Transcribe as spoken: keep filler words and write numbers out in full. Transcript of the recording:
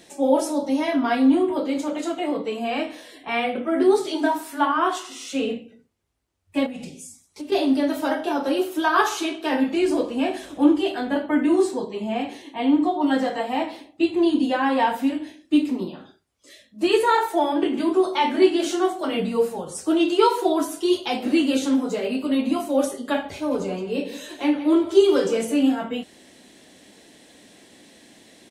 Spores होते हैं, minute होते हैं, छोटे छोटे होते हैं and produced in the flask shape cavities. ठीक है, इनके अंदर फर्क क्या होता है, ये फ्लास्क शेप कैविटीज होती हैं, उनके अंदर प्रोड्यूस होते हैं एंड इनको बोला जाता है पिक्निडिया या फिर पिक्निया। These are formed due to aggregation of conidiophores. Conidiophores की aggregation हो जाएगी, conidiophores इकट्ठे हो जाएंगे एंड उनकी वजह से यहाँ पे